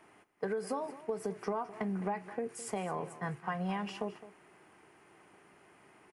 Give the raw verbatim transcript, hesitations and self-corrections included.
The result was a drop in record sales and financial